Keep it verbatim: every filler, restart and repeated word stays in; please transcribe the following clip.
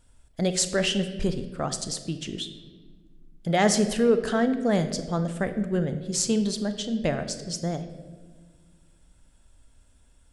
An expression of pity crossed his features, and as he threw a kind glance upon the frightened women, he seemed as much embarrassed as they.